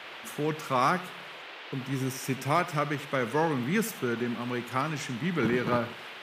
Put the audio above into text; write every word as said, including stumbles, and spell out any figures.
Vortrag. Und dieses Zitat habe ich bei Warren Wiersbe, dem amerikanischen Bibellehrer,